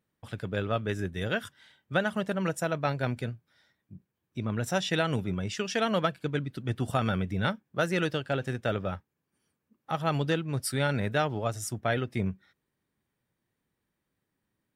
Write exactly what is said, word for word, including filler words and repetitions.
לקבל הלוואה באיזה דרך, ואנחנו ניתן המלצה לבנק גם כן. עם המלצה שלנו ועם האישור שלנו, הבנק יקבל בטוחה מהמדינה, ואז יהיה לו יותר קל לתת את ההלוואה. אחלה, מודל מצוין, נהדר, והוא רץ עשו פיילוטים